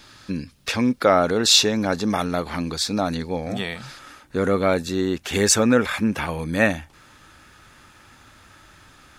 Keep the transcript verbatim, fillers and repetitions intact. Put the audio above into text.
평가를 시행하지 말라고 한 것은 아니고 예. 여러 가지 개선을 한 다음에